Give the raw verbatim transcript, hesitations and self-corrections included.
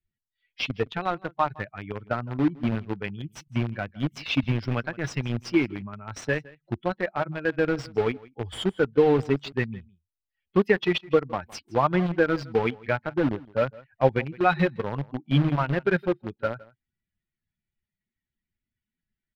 Și de cealaltă parte a Iordanului, din rubeniți, din gadiți și din jumătatea seminției lui Manase, cu toate armele de război, o sută douăzeci de mii. Toți acești bărbați, oameni de război, gata de luptă, au venit la Hebron cu inima neprefăcută